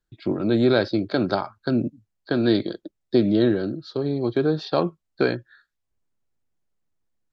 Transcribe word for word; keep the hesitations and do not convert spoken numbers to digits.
主人的依赖性更大，更更那个得粘人，所以我觉得小对